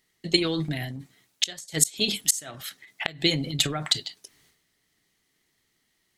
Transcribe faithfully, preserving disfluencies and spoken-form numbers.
the old man, just as he himself had been interrupted.